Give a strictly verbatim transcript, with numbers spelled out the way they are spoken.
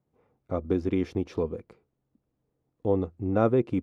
a bezriešný človek. On naveky